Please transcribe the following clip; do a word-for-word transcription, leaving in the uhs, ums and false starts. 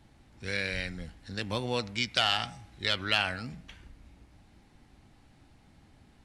And in the Bhagavad Gita, we have learned